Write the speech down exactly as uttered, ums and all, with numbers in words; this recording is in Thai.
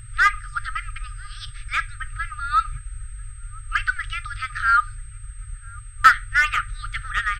นั่นคือคนจะไม่เป็นอย่างนี้และกูเป็นเพื่อนมึงไม่ต้องมาแก้ตัวแทนเขาอ่ะน่าอยากพูดจะพูดอะไร